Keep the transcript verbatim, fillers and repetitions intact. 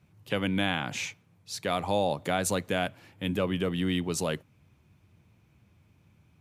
Kevin Nash, Scott Hall, guys like that in W W E was like,